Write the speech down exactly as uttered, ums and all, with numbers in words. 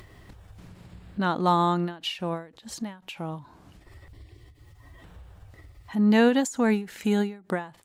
Not long, not short, just natural. And notice where you feel your breath